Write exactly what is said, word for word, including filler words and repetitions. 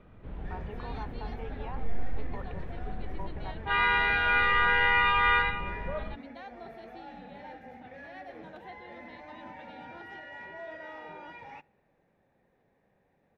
Bateko gaztandegiaeko la mitad, no sé si eran sus familiares, no lo sé, tuvimos ahí también un pequeño roce, pero